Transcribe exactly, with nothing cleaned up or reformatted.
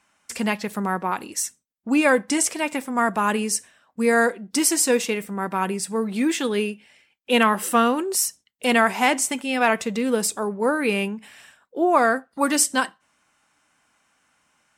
disconnected from our bodies. We are disconnected from our bodies. We are disassociated from our bodies. We're usually in our phones, in our heads, thinking about our to-do list or worrying, or we're just not